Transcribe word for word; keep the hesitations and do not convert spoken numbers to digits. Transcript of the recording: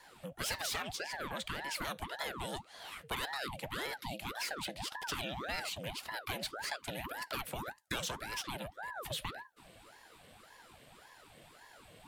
Og så samtidig vil jeg også gerne svare på det der med, hvordan det kan blive, at de ikke ved, så de skal betale hvad som helst for en dansk udsendt talent, og i stedet for, det er så bedre slet at forsvinde.